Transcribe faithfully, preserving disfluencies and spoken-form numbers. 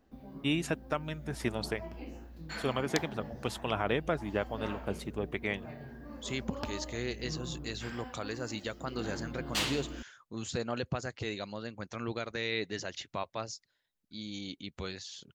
Y exactamente, sí, no sé. Solamente sé que empezamos pues con las arepas y ya con el localcito de pequeño. Sí, porque es que esos, esos locales así ya cuando se hacen reconocidos, usted no le pasa que, digamos, encuentra un lugar de, de salchipapas y, y pues